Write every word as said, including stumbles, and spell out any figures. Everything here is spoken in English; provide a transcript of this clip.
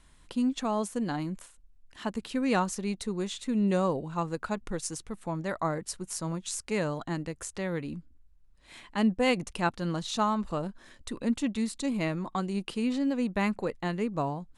King Charles the Ninth had the curiosity to wish to know how the cut-purses performed their arts with so much skill and dexterity, and begged Captain La Chambre to introduce to him, on the occasion of a banquet and a ball,